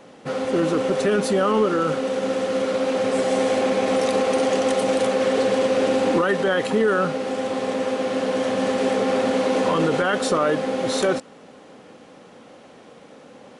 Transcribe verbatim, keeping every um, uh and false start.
There's a potentiometer right back here on the backside. It sets